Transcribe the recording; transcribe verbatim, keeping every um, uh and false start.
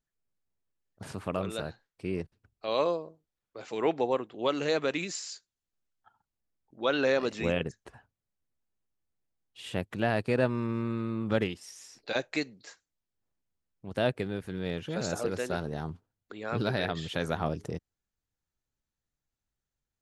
في فرنسا ولا اكيد. اه، ما في اوروبا برضو، ولا هي باريس ولا هي مدريد؟ وارد. شكلها كده م- باريس. متأكد؟ متأكد مية في المية. مش مش كده عايز تحاول الأسئلة تاني؟ السهلة دي يا عم. يا عم لا يا عم، مش ماشي. عايز احاول تاني.